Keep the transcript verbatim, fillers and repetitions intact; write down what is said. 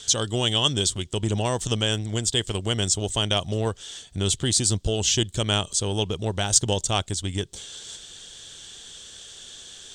are going on this week. They'll be tomorrow for the men, Wednesday for the women, so we'll find out more. And those preseason polls should come out, so a little bit more basketball talk as we get